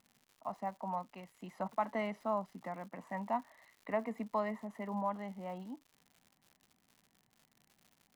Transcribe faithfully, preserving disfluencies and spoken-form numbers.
O sea, como que si sos parte de eso o si te representa, creo que sí podés hacer humor desde ahí.